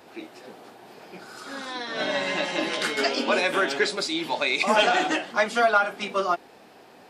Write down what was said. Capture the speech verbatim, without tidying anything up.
Whatever, it's Christmas Eve, okay? I'm sure a lot of people on